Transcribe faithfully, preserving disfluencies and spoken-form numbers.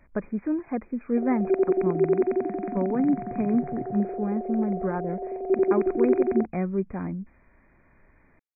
but he soon had his revenge upon me, for when it came to influencing my brother, he outweighed me every time.